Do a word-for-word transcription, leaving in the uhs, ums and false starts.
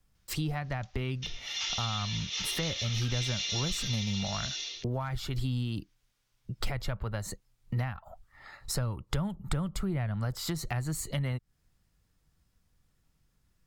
If he had that big um, fit and he doesn't listen anymore, why should he catch up with us now? So don't don't tweet at him. Let's just as a and it,